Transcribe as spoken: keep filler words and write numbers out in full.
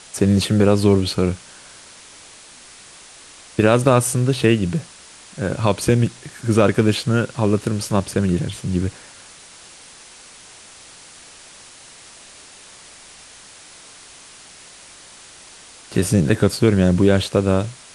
Senin için biraz zor bir soru. Biraz da aslında şey gibi. E, hapse mi kız arkadaşını aldatır mısın hapse mi girersin gibi. Kesinlikle katılıyorum yani bu yaşta da